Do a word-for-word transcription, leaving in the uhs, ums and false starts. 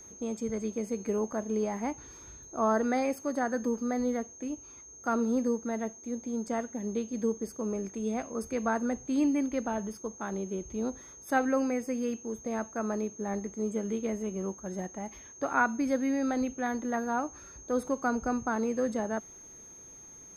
इतनी अच्छी तरीके से ग्रो कर लिया है। और मैं इसको ज़्यादा धूप में नहीं रखती, कम ही धूप में रखती हूँ, तीन चार घंटे की धूप इसको मिलती है। उसके बाद मैं तीन दिन के बाद इसको पानी देती हूँ। सब लोग मेरे से यही पूछते हैं आपका मनी प्लांट इतनी जल्दी कैसे ग्रो कर जाता है। तो आप भी जब भी मनी प्लांट लगाओ तो उसको कम कम पानी दो, ज़्यादा